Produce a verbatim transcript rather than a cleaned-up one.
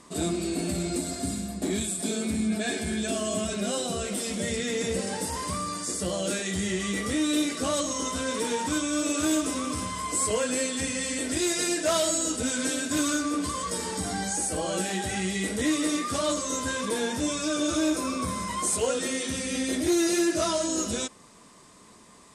Yüzdüm Mevlana gibi, sağ elimi kaldırdım, sol elimi daldırdım. Sağ elimi kaldırdım, sol elimi daldırdım.